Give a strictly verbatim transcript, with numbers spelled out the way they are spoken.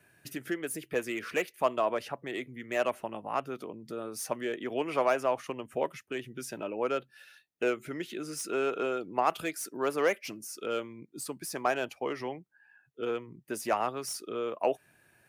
ich den Film jetzt nicht per se schlecht fand, aber ich habe mir irgendwie mehr davon erwartet und äh, das haben wir ironischerweise auch schon im Vorgespräch ein bisschen erläutert. Äh, für mich ist es äh, äh, Matrix Resurrections, ähm, ist so ein bisschen meine Enttäuschung ähm, des Jahres, äh, auch